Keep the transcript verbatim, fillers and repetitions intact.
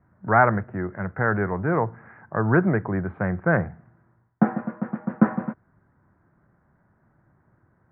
Radamacute and a paradiddle-diddle are rhythmically the same thing.